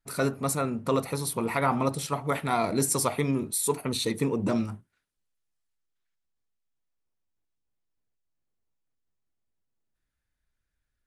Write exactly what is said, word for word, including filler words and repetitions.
خدت مثلا ثلاث حصص ولا حاجة عمالة تشرح واحنا لسه صاحيين من الصبح مش شايفين قدامنا.